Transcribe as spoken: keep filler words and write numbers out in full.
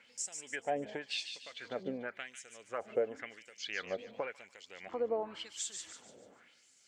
Sam lubię tańczyć, popatrzeć na inne tańce, no zawsze niesamowita przyjemność. Polecam każdemu. Podobało mi się wszystko.